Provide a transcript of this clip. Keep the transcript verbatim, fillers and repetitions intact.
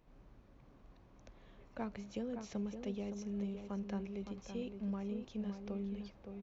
как сделать самостоятельный фонтан для детей маленький настольный